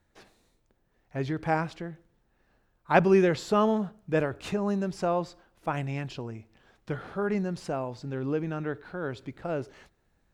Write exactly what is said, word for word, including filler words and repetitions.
As your pastor, I believe there's some that are killing themselves financially. They're hurting themselves and they're living under a curse because